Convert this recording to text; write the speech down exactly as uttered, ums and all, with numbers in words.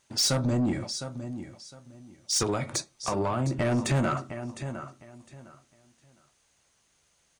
Submenu. Submenu. Submenu. Select Align Antenna. Antenna. Antenna.